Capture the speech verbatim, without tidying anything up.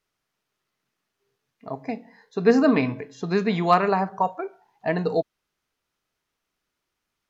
Okay, so this is the main page. So this is the U R L I have copied, and in the